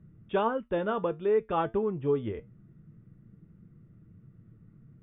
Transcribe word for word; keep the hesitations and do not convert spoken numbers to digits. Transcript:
ચાલ તેના બદલે કાર્ટૂન જોઈએ.